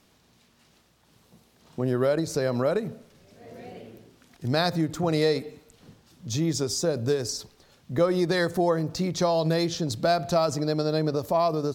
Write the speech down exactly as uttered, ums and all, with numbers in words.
When you're ready, say, I'm ready. ready. In Matthew twenty-eight, Jesus said this, "Go ye therefore and teach all nations, baptizing them in the name of the Father, the